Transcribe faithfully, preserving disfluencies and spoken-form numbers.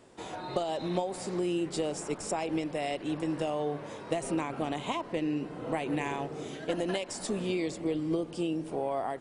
But mostly just excitement that even though that's not going to happen right now, in the next two years we're looking for our